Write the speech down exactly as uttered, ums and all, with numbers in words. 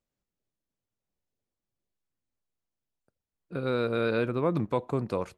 Eh, è una domanda un po' contorta.